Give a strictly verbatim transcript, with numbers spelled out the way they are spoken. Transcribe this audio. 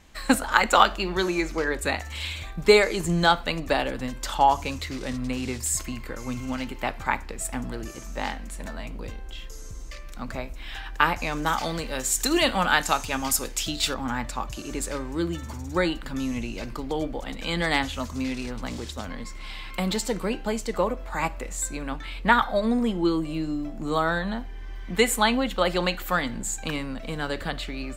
italki really is where it's at. There is nothing better than talking to a native speaker when you want to get that practice and really advance in a language. Okay, I am not only a student on italki, I'm also a teacher on italki. It is a really great community, a global and international community of language learners, and just a great place to go to practice. You know, not only will you learn this language, but like you'll make friends in in other countries.